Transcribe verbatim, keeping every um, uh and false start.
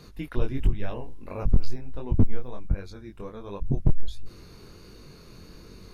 L'article editorial representa l'opinió de l'empresa editora de la publicació.